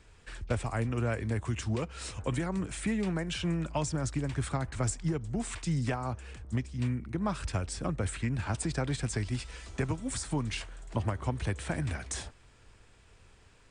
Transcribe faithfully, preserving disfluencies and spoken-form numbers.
bei Vereinen oder in der Kultur. Und wir haben vier junge Menschen aus dem Erskiland gefragt, was ihr Bufti-Jahr mit ihnen gemacht hat. Und bei vielen hat sich dadurch tatsächlich der Berufswunsch nochmal komplett verändert.